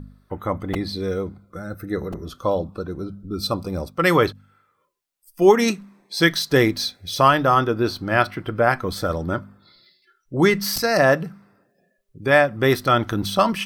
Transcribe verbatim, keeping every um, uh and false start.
companies. Uh, I forget what it was called, but it was, it was something else. But anyways, forty-six states signed on to this master tobacco settlement, which said that based on consumption,